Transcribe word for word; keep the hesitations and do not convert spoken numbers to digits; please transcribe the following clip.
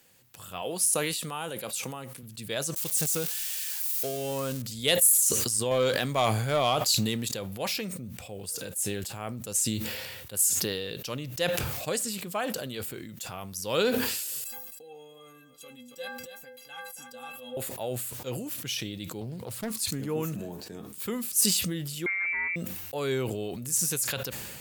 brauchst, sage ich mal. Da gab es schon mal diverse Prozesse. Und jetzt soll Amber Heard, nämlich der Washington Post, erzählt haben, dass sie, dass der Johnny Depp häusliche Gewalt an ihr verübt haben soll. Und Johnny Depp verklagt sie darauf auf Rufbeschädigung auf fünfzig Millionen, ja. fünfzig Millionen Euro. Und das ist jetzt gerade der